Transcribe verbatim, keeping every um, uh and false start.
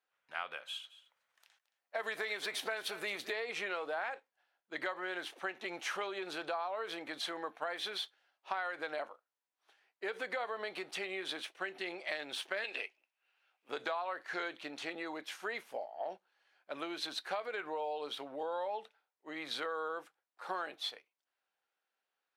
Now this. Everything is expensive these days, you know that. The government is printing trillions of dollars and consumer prices higher than ever. If the government continues its printing and spending, the dollar could continue its free fall and lose its coveted role as the world reserve currency.